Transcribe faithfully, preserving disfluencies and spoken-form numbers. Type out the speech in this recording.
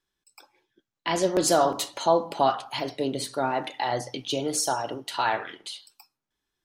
As a result, Pol Pot has been described as a genocidal tyrant.